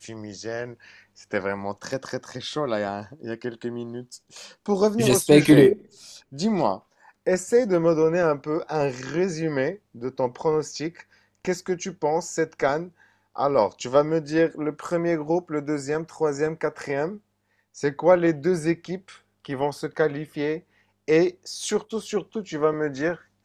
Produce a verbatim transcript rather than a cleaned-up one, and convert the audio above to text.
fumigène. C'était vraiment très très très chaud là, il y a, il y a quelques minutes. Pour revenir au J'espère que sujet, le... dis-moi, essaye de me donner un peu un résumé de ton pronostic. Qu'est-ce que tu penses cette CAN? Alors, tu vas me dire le premier groupe, le deuxième, troisième, quatrième. C'est quoi les deux équipes qui vont se qualifier? Et surtout, surtout, tu vas me dire